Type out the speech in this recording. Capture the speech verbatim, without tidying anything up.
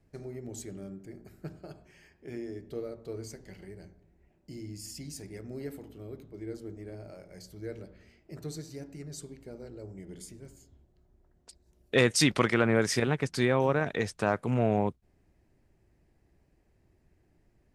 Es muy emocionante eh, toda, toda esa carrera. Y sí, sería muy afortunado que pudieras venir a, a estudiarla. Entonces ya tienes ubicada la universidad. Eh, sí, porque la universidad en la que estoy ahora está como